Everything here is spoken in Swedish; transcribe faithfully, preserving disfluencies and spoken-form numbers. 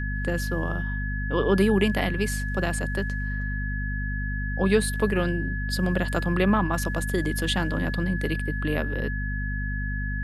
Det så, och det gjorde inte Elvis på det sättet. Och just på grund, som hon berättade, att hon blev mamma så pass tidigt, så kände hon att hon inte riktigt blev